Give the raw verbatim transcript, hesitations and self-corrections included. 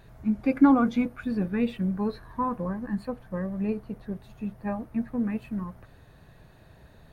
In technology preservation, both hardware and software related to digital information are